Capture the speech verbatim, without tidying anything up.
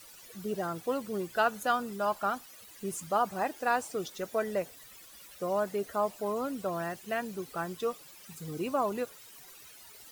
भिरांकूळ भुंयकाप जावन लोकांक हिसबाभायर त्रास सोंसचे पडले. तो देखाव पळोवन दोळ्यांतल्यान दुकांच्यो झरी व्हांवल्यो.